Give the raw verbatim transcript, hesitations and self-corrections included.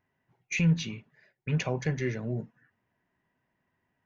军籍，明朝政治人物。